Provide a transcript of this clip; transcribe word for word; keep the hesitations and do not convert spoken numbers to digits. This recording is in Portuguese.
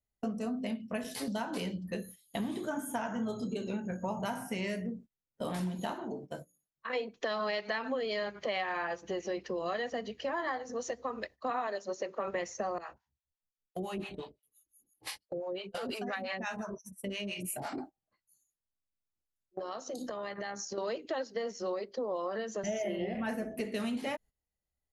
eu não tenho tempo para estudar mesmo, porque é muito cansado e no outro dia eu tenho que acordar cedo, então é muita luta. Ah, então é da manhã até às dezoito horas, é de que horários você come... Qual horas você começa lá? Oito. Oito eu e vai... casa seis, sabe? Nossa, então é das oito às dezoito horas, assim. É, mas é porque tem um intervalo.